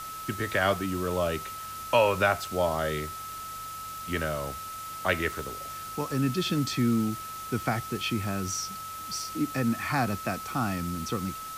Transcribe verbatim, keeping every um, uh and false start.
you pick out that you were like, oh, that's why, you know, I gave her the role? Well, in addition to the fact that she has, and had at that time, and certainly